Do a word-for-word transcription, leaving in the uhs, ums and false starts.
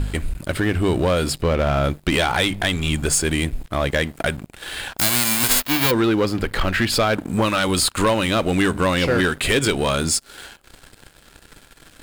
I forget who it was, but uh, but yeah, I, I need the city. Like I, I, I mean, Muskego really wasn't the countryside when I was growing up. When we were growing sure. up, when we were kids, it was.